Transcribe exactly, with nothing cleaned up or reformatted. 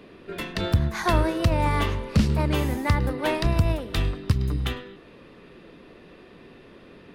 Oh yeah, and in another way.